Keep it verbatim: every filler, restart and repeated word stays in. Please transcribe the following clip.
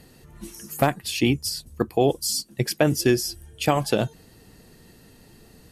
Fact sheets, reports, expenses, charter.